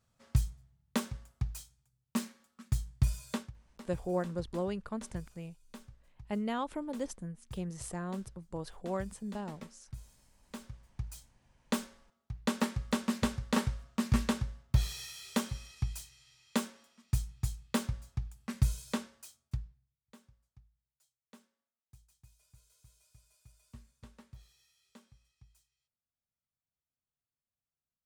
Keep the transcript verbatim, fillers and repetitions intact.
The horn was blowing constantly, and now from a distance came the sounds of both horns and bells.